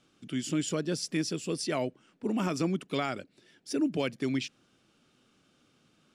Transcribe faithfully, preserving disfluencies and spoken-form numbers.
instituições só de assistência social, por uma razão muito clara. Você não pode ter uma